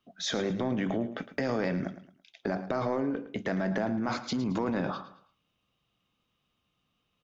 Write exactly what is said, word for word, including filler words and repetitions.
sur les bancs du groupe R E M. La parole est à Madame Martine Bonner.